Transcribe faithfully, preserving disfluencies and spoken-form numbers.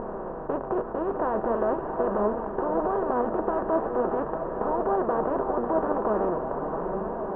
একটি ই-কার্যালয় এবং global multipurpose project global budget উদ্বোধন করেন।